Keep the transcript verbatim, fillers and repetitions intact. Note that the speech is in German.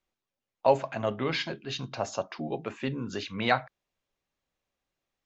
Auf einer durchschnittlichen Tastatur befinden sich mehr